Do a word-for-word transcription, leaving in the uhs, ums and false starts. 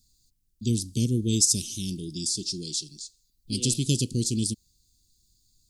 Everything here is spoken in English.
there's better ways to handle these situations. Like, yeah. just because a person isn't